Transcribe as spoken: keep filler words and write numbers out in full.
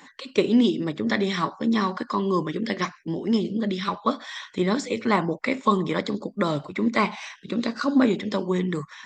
cái kỷ niệm mà chúng ta đi học với nhau, cái con người mà chúng ta gặp mỗi ngày chúng ta đi học á, thì nó sẽ là một cái phần gì đó trong cuộc đời của chúng ta, mà chúng ta không bao giờ chúng ta quên được.